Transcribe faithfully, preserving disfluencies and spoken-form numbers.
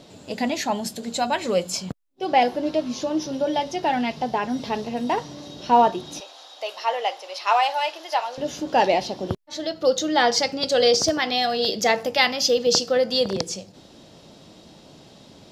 এখানে সমস্ত কিছু আবার রয়েছে। তো ব্যালকনিটা ভীষণ সুন্দর লাগছে, কারণ একটা দারুণ ঠান্ডা ঠান্ডা হাওয়া দিচ্ছে, তাই ভালো লাগছে বেশ। হাওয়ায় হাওয়ায় কিন্তু জামাগুলো শুকাবে আশা করি। আসলে প্রচুর লাল শাক নিয়ে চলে এসছে, মানে ওই যার থেকে আনে সেই বেশি করে দিয়ে দিয়েছে।